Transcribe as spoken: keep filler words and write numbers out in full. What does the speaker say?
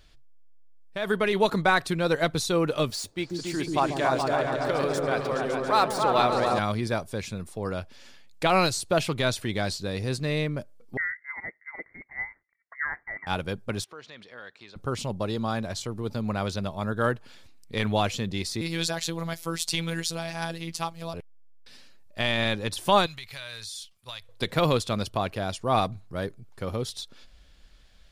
Hey everybody, welcome back to another episode of Speak the Truth Podcast. Co-host Matt Doherty. Rob's still out right now. He's out fishing in Florida. Got on a special guest for you guys today. His name, out of it, but his first name's Eric. He's a personal buddy of mine. I served with him when I was in the Honor Guard in Washington, D C. He was actually one of my first team leaders that I had. He taught me a lot of and it's fun because, like, the co-host on this podcast, Rob, right, co-hosts,